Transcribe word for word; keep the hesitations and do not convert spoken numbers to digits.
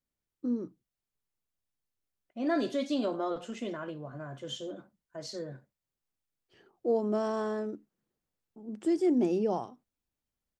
嗯。诶，那你最近有没有出去哪里玩啊？就是还是我们嗯最近没有，